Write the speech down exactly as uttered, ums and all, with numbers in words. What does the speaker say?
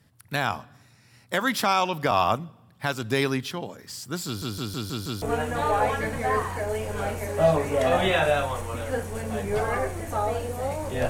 Now, every child of God has a daily choice. This is... This is, this is, this is want to know why your hair is curly and my hair is curly? Oh, yeah. Oh, yeah, that one. Whatever. Because when you're soluble, yeah.